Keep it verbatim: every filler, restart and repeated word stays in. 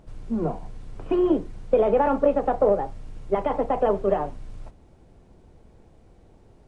No. Sí, se las llevaron presas a todas. La casa está clausurada.